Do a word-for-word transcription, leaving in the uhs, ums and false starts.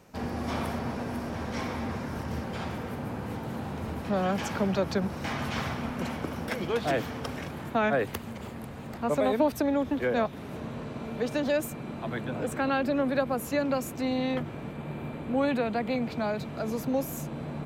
Ja, jetzt kommt der Tim. Hi. Hi. Hi. Hast du noch fünfzehn Minuten? Ja. ja. Wichtig ist, es kann halt hin und wieder passieren, dass die Mulde dagegen knallt. Also es muss